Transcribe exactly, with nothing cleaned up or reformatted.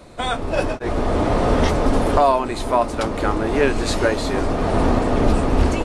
Oh, and he's farted on camera. You're a disgrace, you.